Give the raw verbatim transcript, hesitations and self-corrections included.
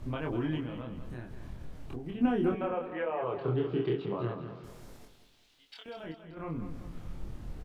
만약 올리면은 네. 독일이나 이런 나라들이야 견딜 수 있겠지만 이탈리아나 이런 데는